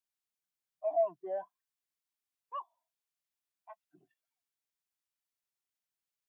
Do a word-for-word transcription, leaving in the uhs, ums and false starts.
Oh dear. Oh, that's good.